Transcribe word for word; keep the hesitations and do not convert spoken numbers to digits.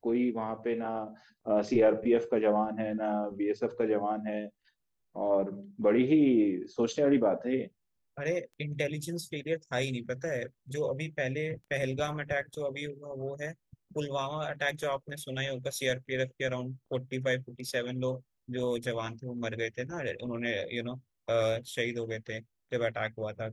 कोई वहां पे ना सीआरपीएफ का जवान है ना बीएसएफ का जवान है, और बड़ी ही सोचने वाली बात है ये। अरे इंटेलिजेंस फेलियर था ही नहीं, पता है जो अभी पहले पहलगाम अटैक जो अभी हुआ वो है, पुलवामा अटैक जो आपने सुना ही होगा, सीआरपीएफ के around forty five forty seven लोग जो जवान थे वो मर गए थे ना, उन्होंने यू नो शहीद हो गए थे जब अटैक हुआ था।